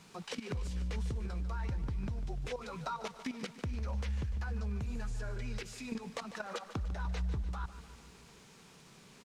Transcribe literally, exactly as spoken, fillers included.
Magkilos, puso ng bayan, binubuo ng bawat Pilipino. Tanongin ang sarili, sino bang karapat dapat